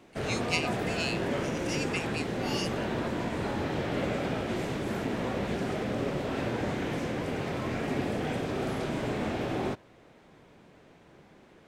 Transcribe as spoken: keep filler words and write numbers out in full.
You gave me, they made me one.